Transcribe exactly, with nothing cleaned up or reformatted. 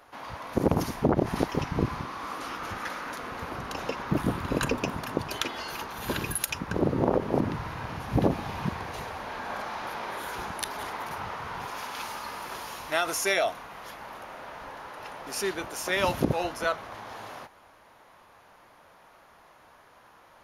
Now the sail. You see that the sail folds up